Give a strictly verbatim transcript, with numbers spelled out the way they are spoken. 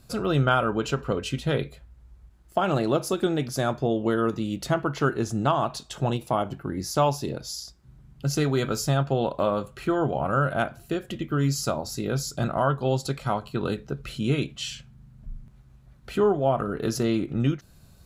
It doesn't really matter which approach you take. Finally, let's look at an example where the temperature is not twenty-five degrees Celsius. Let's say we have a sample of pure water at fifty degrees Celsius, and our goal is to calculate the pH. Pure water is a neutral